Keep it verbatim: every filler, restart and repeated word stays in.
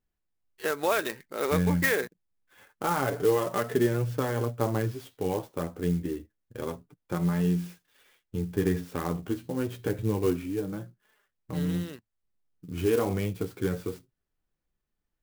É mole? Mas por É. quê? Ah, eu, a a criança ela tá mais exposta a aprender, ela tá mais interessada, principalmente tecnologia, né? Então, Hum, geralmente as crianças